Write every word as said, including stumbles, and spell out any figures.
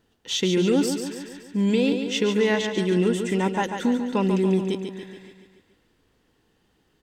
chez Ionos, mais chez O V H et Ionos, tu n'as pas tout en illimité.